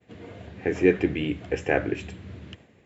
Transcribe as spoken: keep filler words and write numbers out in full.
has yet to be established.